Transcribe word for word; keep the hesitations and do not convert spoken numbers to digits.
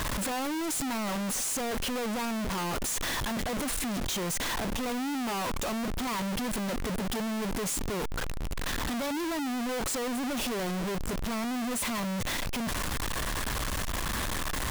Various mounds, circular ramparts, and other features are plainly marked on the plan given at the beginning of this book, and anyone who walks over the hill with the plan in his hand can